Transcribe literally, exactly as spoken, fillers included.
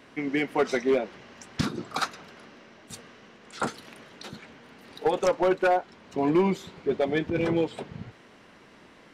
bien fuerte aquí adentro. Otra puerta con luz que también tenemos